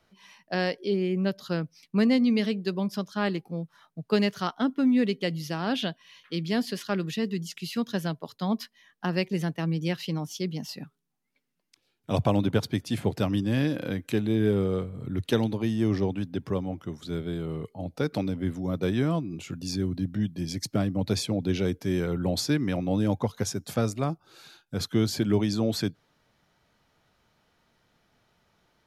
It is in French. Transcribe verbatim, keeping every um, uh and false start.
euh, et notre monnaie numérique de banque centrale et qu'on on connaîtra un peu mieux les cas d'usage, eh bien, ce sera l'objet de discussions très importantes avec les intermédiaires financiers, bien sûr. Alors, parlons des perspectives pour terminer. Quel est euh, le calendrier aujourd'hui de déploiement que vous avez euh, en tête? En avez-vous un d'ailleurs? Je le disais au début, des expérimentations ont déjà été euh, lancées, mais on n'en est encore qu'à cette phase-là. Est-ce que c'est l'horizon, c'est